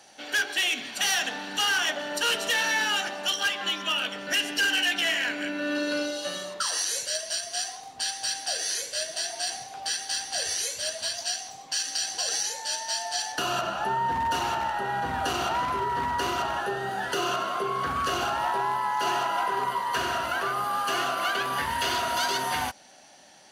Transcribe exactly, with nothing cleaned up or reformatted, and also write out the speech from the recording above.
fifteen, ten, five, touchdown! The lightning bug has done it again!